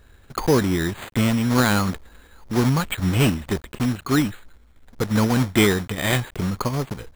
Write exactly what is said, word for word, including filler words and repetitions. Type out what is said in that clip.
The courtiers, standing round, were much amazed at the king's grief, but no one dared to ask him the cause of it.